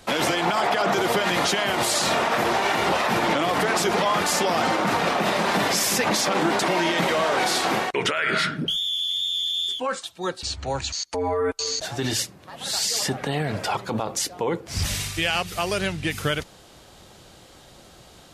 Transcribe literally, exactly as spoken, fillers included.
As they knock out the defending champs, an offensive onslaught, six hundred twenty-eight yards. Go Tigers. Sports, sports, sports, sports. So they just sit there and talk about sports? Yeah, I'll, I'll let him get credit.